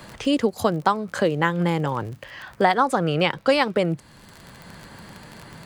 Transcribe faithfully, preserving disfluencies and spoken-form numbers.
ที่ทุกคนต้องเคยนั่งแน่นอนและนอกจากนี้เนี่ยก็ยังเป็น